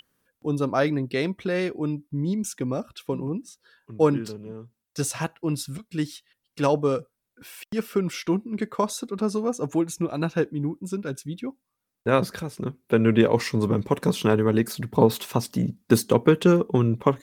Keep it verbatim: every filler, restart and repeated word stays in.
unserem eigenen Gameplay und Memes gemacht von uns. Und, und Bildern, ja. Das hat uns wirklich, ich glaube, vier, fünf Stunden gekostet oder sowas, obwohl es nur anderthalb Minuten sind als Video. Ja, ist krass, ne? Wenn du dir auch schon so beim Podcast schneiden überlegst, du brauchst fast die, das Doppelte und Pod-